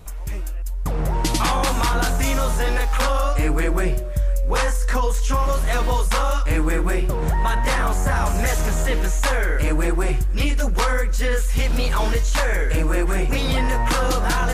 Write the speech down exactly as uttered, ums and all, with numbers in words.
All my Latinos in the club. Hey, wait, wait. West Coast cholos, elbows up. Hey, wait, wait. My down south Mexican sip and serve. Hey, wait, wait. Neither word, just hit me on the church. Hey, wait, wait. We in the club, holla.